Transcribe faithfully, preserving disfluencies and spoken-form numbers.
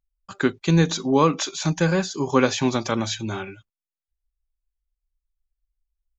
que Kenneth Walt s'intéresse aux relations internationales.